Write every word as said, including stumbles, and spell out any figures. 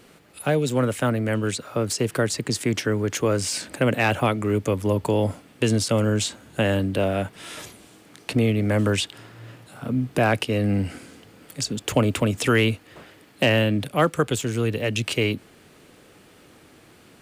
I was one of the founding members of Safeguard Sitka's Future, which was kind of an ad hoc group of local business owners and uh, community members uh, back in, I guess it was twenty twenty-three. And our purpose was really to educate